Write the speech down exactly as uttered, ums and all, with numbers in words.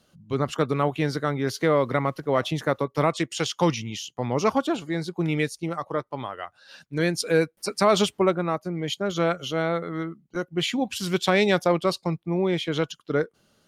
bo na przykład do nauki języka angielskiego gramatyka łacińska to, to raczej przeszkodzi niż pomoże, chociaż w języku niemieckim akurat pomaga. No więc ca- cała rzecz polega na tym, myślę, że, że jakby siłą przyzwyczajenia cały czas kontynuuje się rzeczy, które